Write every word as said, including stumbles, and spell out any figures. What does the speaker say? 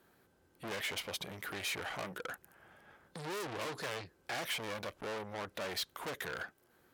you're actually supposed to increase your hunger. Ooh, okay. Actually end up rolling more dice quicker